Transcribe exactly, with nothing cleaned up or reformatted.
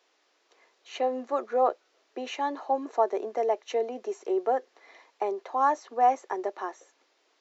Shenvood Road Bishan Home For The Intellectually Disabled and Tuas West Underpass